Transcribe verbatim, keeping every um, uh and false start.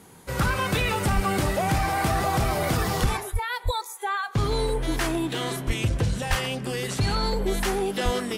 Don't speak the language. Music. Don't